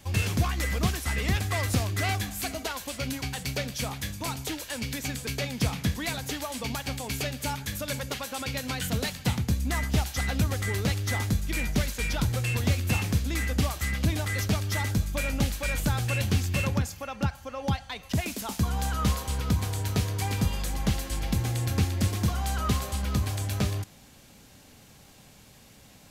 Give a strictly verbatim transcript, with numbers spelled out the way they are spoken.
Why you put on this out of earphones on? Girl, settle down for the new adventure. Part two, and this is the danger. Reality round the microphone center. So lift it up and come again, my selector. Now capture a lyrical lecture, giving praise to Jack the creator. Leave the drugs, clean up the structure. For the north, for the south, for the east, for the west, for the black, for the white, I cater.